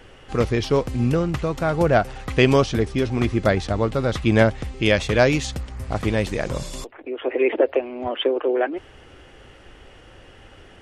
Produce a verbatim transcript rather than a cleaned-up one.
Proceso non toca agora. Temos eleccións municipais á volta da esquina e as xerais a finais de ano. O Partido Socialista ten o seu regulamento